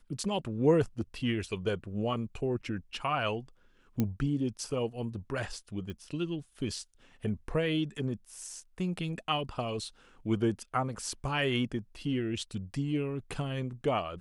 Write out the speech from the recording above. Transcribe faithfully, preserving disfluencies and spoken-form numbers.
It's not worth the tears of that one tortured child who beat itself on the breast with its little fist and prayed in its stinking outhouse with its unexpiated tears to dear, kind God